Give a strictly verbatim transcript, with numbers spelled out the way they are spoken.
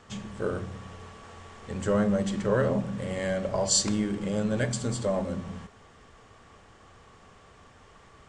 for enjoying my tutorial, and I'll see you in the next installment.